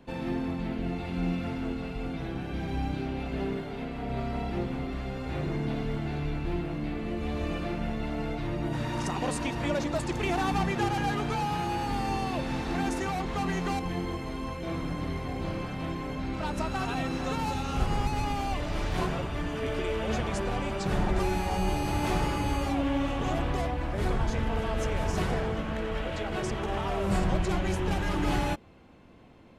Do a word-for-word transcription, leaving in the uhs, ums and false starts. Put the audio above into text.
Zámorský v príležitosti prihráva, vydáva na gól! Presilovkový gól! Práca na gól! Mikri môže vystreliť. Tejto naše informácie. Seker. Potiaľne si Bucháros. Potiaľ vystrelil gól!